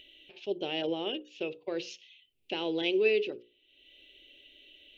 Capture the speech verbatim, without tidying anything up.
dialogue. So, of course, foul language or